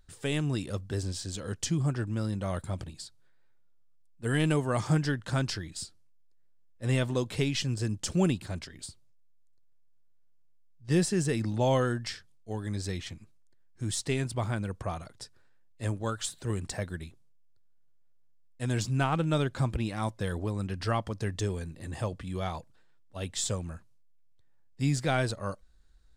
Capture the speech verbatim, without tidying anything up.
family of businesses are two hundred million dollars companies. They're in over one hundred countries, and they have locations in twenty countries. This is a large organization who stands behind their product and works through integrity. And there's not another company out there willing to drop what they're doing and help you out like Somer. These guys are